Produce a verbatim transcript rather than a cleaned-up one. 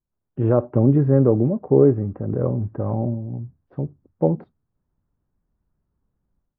já estão dizendo alguma coisa, entendeu? Então, são pontos.